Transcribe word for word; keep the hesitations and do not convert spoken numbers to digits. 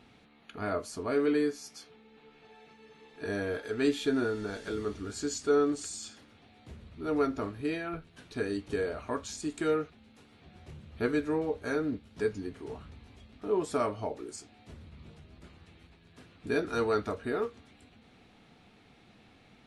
I have Survivalist, uh, Evasion and uh, Elemental Resistance. Then I went down here, take uh, Heartseeker, Heavy Draw and Deadly Draw. I also have Herbalism. Then I went up here,